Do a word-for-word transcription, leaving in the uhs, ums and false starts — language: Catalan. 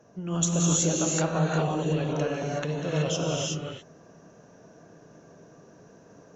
No està associat amb cap altra regularitat concreta de la superfície.